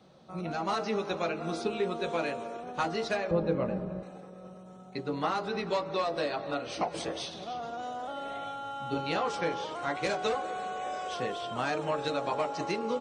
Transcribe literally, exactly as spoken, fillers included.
আপনি নামাজি হতে পারেন, মুসল্লি হতে পারেন, হাজী সাহেব হতে পারেন, কিন্তু মা যদি বদদোয়া দেয় আপনার সব শেষ, দুনিয়াও শেষ, আখিরাতও শেষ। মায়ের মর্যাদা বাবার চেয়ে তিন গুণ।